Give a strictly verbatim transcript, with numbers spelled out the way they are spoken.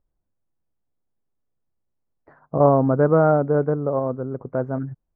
اه، ما ده بقى، ده ده اللي اه ده اللي كنت عايز اعمله.